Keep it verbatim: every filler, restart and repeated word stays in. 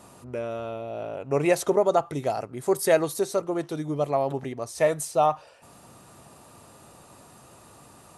non, non riesco proprio ad applicarmi. Forse è lo stesso argomento di cui parlavamo prima, senza